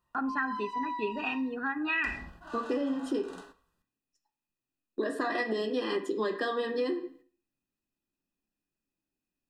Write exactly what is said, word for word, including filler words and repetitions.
Hôm sau chị sẽ nói chuyện với em nhiều hơn nha. Ok chị. Bữa sau em đến nhà chị mời cơm em nhé.